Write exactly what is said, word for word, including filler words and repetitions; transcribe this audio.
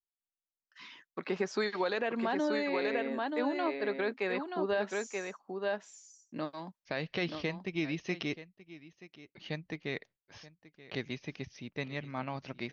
Porque Jesús igual era Porque hermano Jesús de, igual era hermano de uno, de, pero creo que de, de uno, Judas, creo que de Judas no. ¿Sabes que hay no, gente que dice que, que gente que dice que gente que gente que, que dice que sí tenía hermanos, otros que